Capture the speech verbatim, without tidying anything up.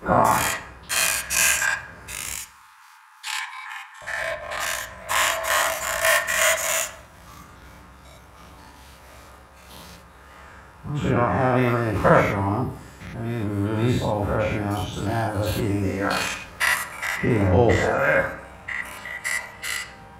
Ah. Once you don't have any pressure on, then you can release all pressure now, so now it's heating the air. Heating all the air.